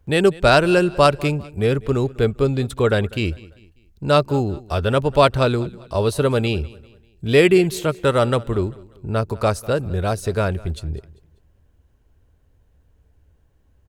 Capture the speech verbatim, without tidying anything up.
నేను parallel parking నేర్పును పెంపొందించుకోడానికి నాకు అదనపు పాఠాలు అవసరమని లేడీ ఇన్స్ట్రక్టర్ అన్నప్పుడు నాకు కాస్త నిరాశగా అనిపించింది.